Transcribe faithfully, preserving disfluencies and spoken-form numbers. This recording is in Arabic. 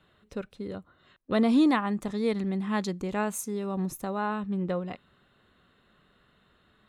تركيا، ونهينا عن تغيير المنهاج الدراسي ومستواه من دولة